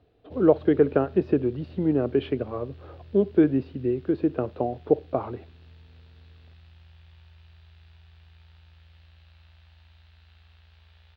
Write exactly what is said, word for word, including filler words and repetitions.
Lorsque quelqu'un essaie de dissimuler un péché grave, on peut décider que c'est un temps pour parler.